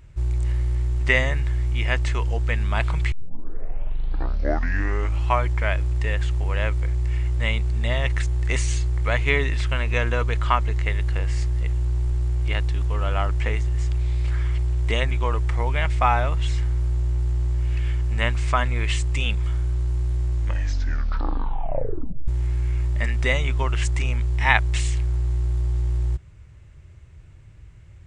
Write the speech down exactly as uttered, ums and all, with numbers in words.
Then you have to open my computer or your hard drive, disk, or whatever. Then next, it's right here. It's gonna get a little bit complicated because you have to go to a lot of places. Then you go to Program Files, and then find your Steam. And then you go to Steam Apps.